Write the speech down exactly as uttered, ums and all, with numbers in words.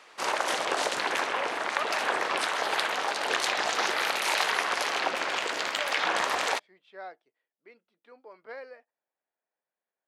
Future yake binti tumbo mbele.